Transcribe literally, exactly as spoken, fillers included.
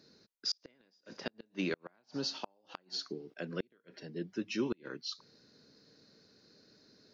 Stannis attended the Erasmus Hall High School and later attended the Juilliard School.